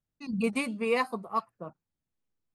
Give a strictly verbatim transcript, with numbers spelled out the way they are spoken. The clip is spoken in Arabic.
الجديد بياخد اكتر.